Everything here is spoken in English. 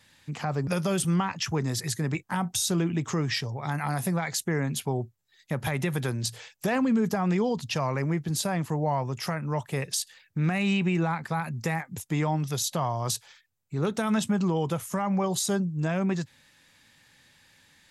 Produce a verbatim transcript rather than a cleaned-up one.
having those match winners is going to be absolutely crucial. And, and I think that experience will you know, pay dividends. Then we move down the order, Charlie, and we've been saying for a while the Trent Rockets maybe lack that depth beyond the stars. You look down this middle order, Fran Wilson, Naomi